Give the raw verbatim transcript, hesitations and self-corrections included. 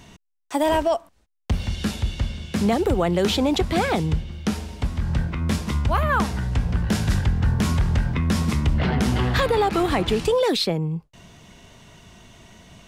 肌ラボ Number one lotion in Japan. Wow! Hada Labo Hydrating Lotion.